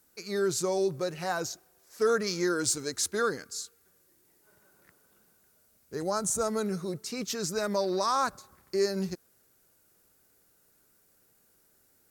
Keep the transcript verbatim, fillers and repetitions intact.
years old but has thirty years of experience. They want someone who teaches them a lot in